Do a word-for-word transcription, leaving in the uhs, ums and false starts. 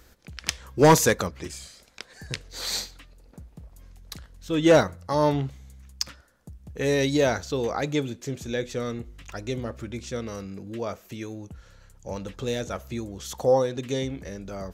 One second, please. So yeah, um, uh, yeah. So I gave the team selection. I gave my prediction on who I feel, on the players I feel will score in the game, and uh,